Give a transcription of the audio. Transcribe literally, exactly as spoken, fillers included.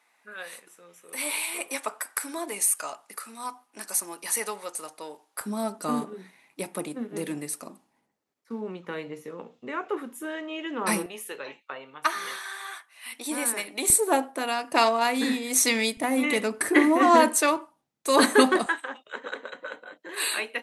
はい、そうそうそうそう。えー、やっぱ熊ですか？熊、なんかその野生動物だと熊がやっぱり出るんですか？うんうん、そうみたいですよ。で、あと普通にいるのは、はい、あのリスがいっぱいいますね。あ、いいですね、はい、リスだったら可愛いし見たいけど、熊はちょっと会いた